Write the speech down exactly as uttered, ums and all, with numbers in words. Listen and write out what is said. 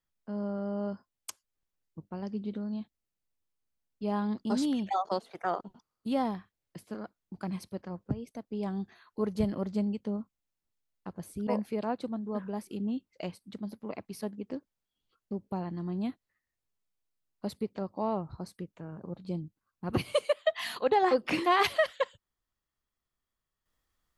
eh lupa lagi judulnya. Yang ini hospital hospital. Iya, bukan hospital place tapi yang urgent-urgent gitu. Apa sih? Oh. Yang viral cuma dua belas ini, eh cuma sepuluh episode gitu. Lupa lah namanya. Hospital call, hospital urgent. Apa? Udahlah, okay. Kak.